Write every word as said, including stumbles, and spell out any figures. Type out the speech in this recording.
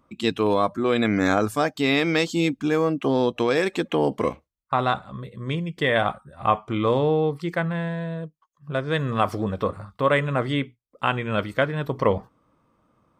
και το απλό είναι με α και M έχει πλέον το, το Air και το Pro. Αλλά Mini και α, απλό βγήκανε, δηλαδή δεν είναι να βγούνε τώρα. Τώρα είναι να βγει, αν είναι να βγει κάτι είναι το Pro.